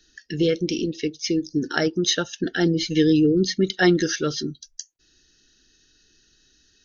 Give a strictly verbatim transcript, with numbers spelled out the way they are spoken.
werden die infektiösen Eigenschaften eines Virions mit eingeschlossen.